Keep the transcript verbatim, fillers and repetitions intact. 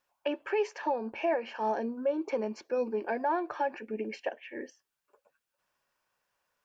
A priest home, parish hall and maintenance building are non-contributing structures.